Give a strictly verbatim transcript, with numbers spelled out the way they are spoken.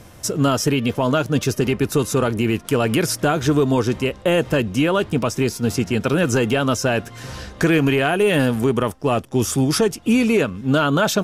На средних волнах на частоте пятьсот сорок девять килогерц. Также вы можете это делать непосредственно в сети интернет, зайдя на сайт Крым Реалии, выбрав вкладку «Слушать», или на нашем